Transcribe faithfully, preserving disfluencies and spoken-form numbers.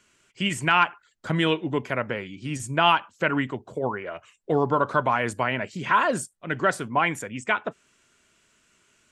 He's not Camilo Ugo Carabelli. He's not Federico Coria or Roberto Carballes Baena. He has an aggressive mindset. He's got the